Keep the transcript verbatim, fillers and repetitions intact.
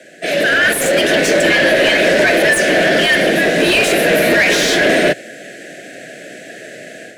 Fast to the kitchen table again for breakfast. Yeah, beautiful, fresh.